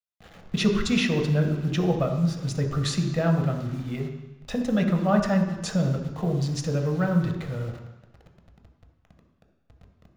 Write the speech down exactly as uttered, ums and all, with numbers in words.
But you're pretty sure to note that the jaw bones, as they proceed downward under the ear, tend to make a right-angled turn at the corners instead of a rounded curve.